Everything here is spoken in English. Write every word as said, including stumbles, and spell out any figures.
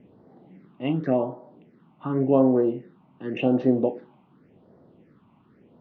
Anchor, Han Guangwei, and Chan Chin Bock.